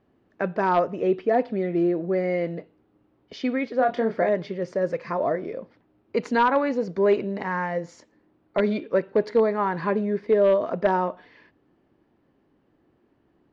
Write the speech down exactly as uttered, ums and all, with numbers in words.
about the A P I community when she reaches out to her friend. She just says, like, how are you? It's not always as blatant as, are you, like, what's going on? How do you feel about